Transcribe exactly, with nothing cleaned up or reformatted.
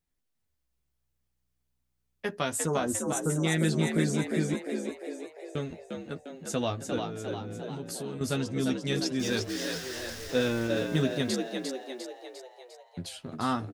Epá, sei lá, isso para mim é a mesma coisa que, sei lá, sei lá, sei lá, uma pessoa nos anos de mil e quinhentos dizer uh, mil e quinhentos. Ah,